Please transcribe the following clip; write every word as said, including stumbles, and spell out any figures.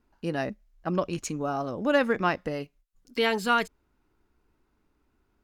you know, I'm not eating well or whatever it might be. The anxiety.